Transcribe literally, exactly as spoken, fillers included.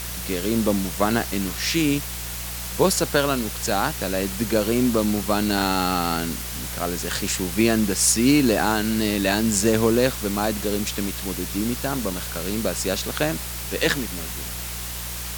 אתגרים במובן האנושי, בוא ספר לנו קצת על האתגרים במובן ה... נקרא לזה חישובי הנדסי, לאן, לאן זה הולך ומה האתגרים שאתם מתמודדים איתם במחקרים, בעשייה שלכם, ואיך מתמודדים.